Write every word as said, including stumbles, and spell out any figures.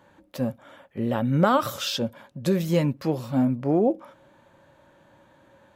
la marche devienne pour Rimbaud